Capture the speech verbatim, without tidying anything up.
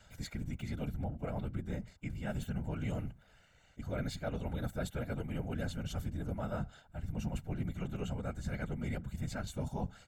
τη κριτική για το ρυθμό που πραγματοποιείται η διάθεση των εμβολίων. Η χώρα είναι σε καλό δρόμο για να φτάσει το ένα εκατομμύριο εμβολιασμένους αυτή την εβδομάδα. Αριθμός όμως πολύ μικρότερος από τα τέσσερα εκατομμύρια που έχει θέσει σαν στόχο